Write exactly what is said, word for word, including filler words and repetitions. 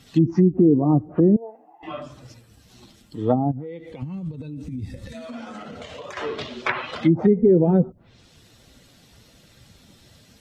किसी के वास्ते राहें कहाँ बदलती है, किसी के वास्ते